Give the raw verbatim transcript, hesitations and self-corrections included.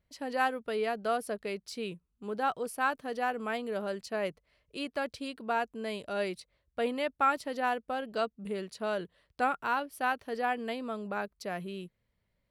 पाँच हजार रुपैया दऽ सकैत छी मुदा ओ सात हजार माँगि रहल छथि, ई तँ ठीक बात नहि अछि, पहिने पाँच हजार पर गप भेल छल तँ आब सात हजार नहि मँगबाक चाही।